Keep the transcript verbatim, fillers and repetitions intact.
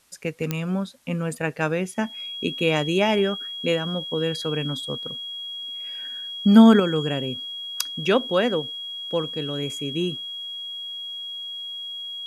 que tenemos en nuestra cabeza y que a diario le damos poder sobre nosotros. No lo lograré. Yo puedo porque lo decidí.